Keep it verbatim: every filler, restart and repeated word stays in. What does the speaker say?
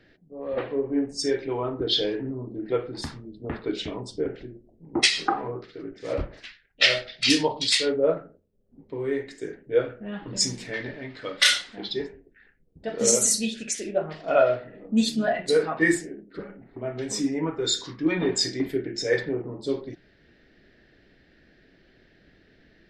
Aber wenn Sie sehr klar unterscheiden, und ich glaube, das ist noch der Schlanzberg, wir machen selber Projekte, ja, ja, und sind keine Einkäufer, ja. Versteht? Ich glaube, das ist das Wichtigste überhaupt. Äh, Nicht nur einzukaufen. Das, ich meine, wenn Sie jemand als Kulturinitiative bezeichnet und sagt,